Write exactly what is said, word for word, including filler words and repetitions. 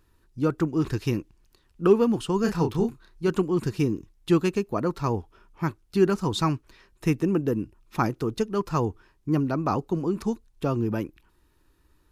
do Trung ương thực hiện. Đối với một số gói thầu thuốc do Trung ương thực hiện chưa có kết quả đấu thầu hoặc chưa đấu thầu xong, thì tỉnh Bình Định phải tổ chức đấu thầu nhằm đảm bảo cung ứng thuốc cho người bệnh.